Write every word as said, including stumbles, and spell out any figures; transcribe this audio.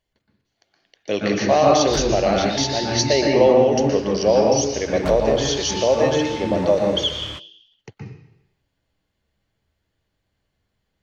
Pel que fa als seus paràsits, la llista inclou molts protozous, trematodes, cestodes i nematodes.